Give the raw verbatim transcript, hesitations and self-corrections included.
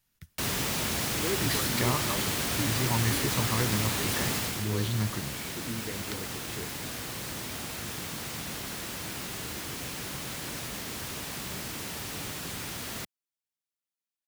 Les Foucas désirent en effet s'emparer d'un artefact d'origine inconnue.